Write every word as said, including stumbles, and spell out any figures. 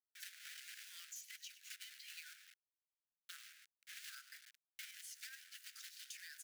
that you put into your work, it's very difficult to translate.